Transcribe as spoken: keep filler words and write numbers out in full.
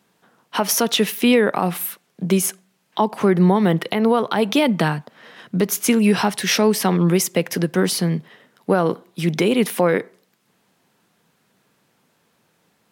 have such a fear of this awkward moment. And well, I get that, but still you have to show some respect to the person, well, you dated for